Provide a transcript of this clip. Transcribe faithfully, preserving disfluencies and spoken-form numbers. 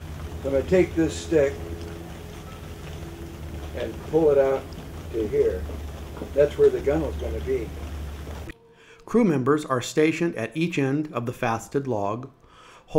So I'm going to take this stick and pull it out to here. That's where the gun was going to be. Crew members are stationed at each end of the faceted log,